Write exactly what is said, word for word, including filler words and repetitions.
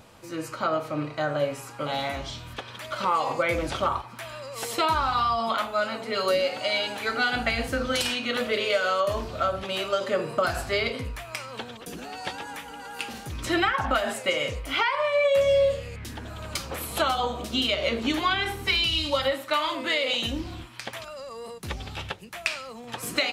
This color from L A Splash called Raven's Claw. So I'm gonna do it, and you're gonna basically get a video of me looking busted to not busted. Hey! So yeah, if you wanna see what it's gonna be,